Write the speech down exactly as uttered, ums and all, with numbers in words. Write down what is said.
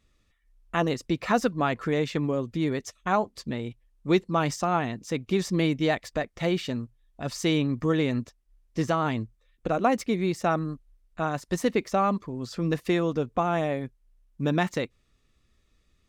And it's because of my creation worldview, it's helped me with my science. It gives me the expectation of seeing brilliant design. But I'd like to give you some uh, specific examples from the field of biomimetic.